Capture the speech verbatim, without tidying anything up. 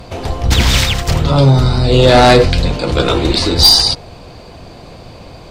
Uh, yeah, I think I'm gonna lose this.